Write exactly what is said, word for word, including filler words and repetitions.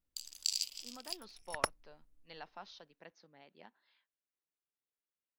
Il modello Sport, nella fascia di prezzo media,